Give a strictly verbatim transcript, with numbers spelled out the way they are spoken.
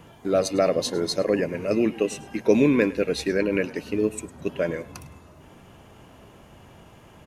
Las larvas se desarrollan en adultos y comúnmente residen en el tejido subcutáneo.